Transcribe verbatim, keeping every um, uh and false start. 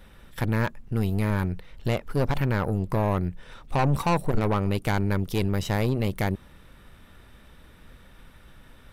คณะหน่วยงานและเพื่อพัฒนาองค์กรพร้อมข้อควรระวังในการนำเกณฑ์มาใช้ในการ